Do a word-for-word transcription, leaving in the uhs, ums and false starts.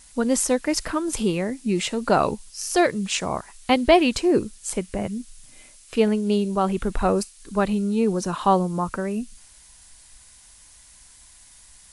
When the circus comes here, you shall go, certain sure, and Betty too, said Ben, feeling mean while he proposed what he knew was a hollow mockery.